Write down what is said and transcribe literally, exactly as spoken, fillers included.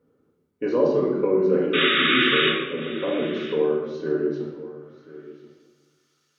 He is also a co-executive producer of the Comedy Store series.